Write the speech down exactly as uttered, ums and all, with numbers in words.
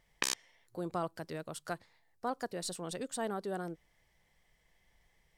kuin palkkatyö, koska palkkatyössä sulla on se yksi ainoa työnantaja.